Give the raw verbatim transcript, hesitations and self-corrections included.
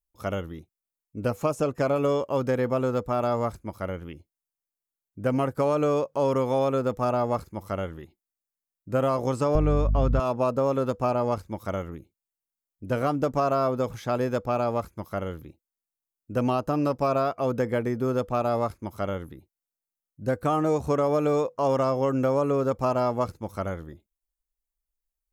مقرر وي. د فصل کرلو او د ریبلو دپاره وخت مقرر وي. د مړ کولو او رغولو دپاره وخت مقرر وي. د راغورځولو او د آبادولو دپاره وخت مقرر وي. د غم دپاره او د خوشحالۍ دپاره وخت مقرر وي. د ماتم دپاره او د ګډېدو دپاره وخت مقرر وي. د کاڼو خورولو او راغونډولو دپاره وخت مقرر وي.